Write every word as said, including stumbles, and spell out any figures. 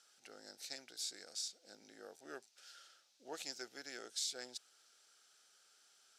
doing and came to see us in New York. We were working at the Video Exchange.